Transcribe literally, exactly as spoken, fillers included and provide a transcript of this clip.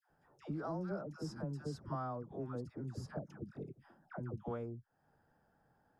The elder at the center smiled almost imperceptibly, and the boy